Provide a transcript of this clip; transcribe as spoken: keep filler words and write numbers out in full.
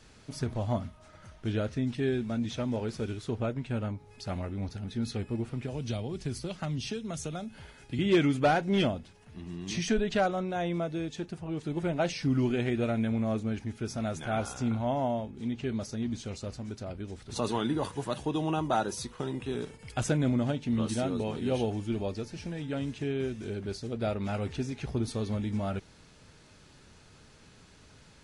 سپاهان به جهت اینکه من دیشب با آقای صادقی صحبت می‌کردم، سرمربی محترم تیم سایپا، گفتم که آقا جواب تستا همیشه مثلا دیگه یه روز بعد میاد. چی شده که الان نیومده؟ چه اتفاقی افتاده؟ گفت اینقدر شلوغه، هی دارن نمونه آزمایش میفرستن از ترس تیم ها، اینی که مثلا یه بیست و چهار ساعت هم به تعویق افتاده. سازمان لیگ آخه گفت خودمون هم بررسی کنیم که اصلا نمونه هایی که میگیرن با یا با حضور بازرسشونه یا اینکه به اصطلاح در مراکزی که خود سازمان لیگ معرفی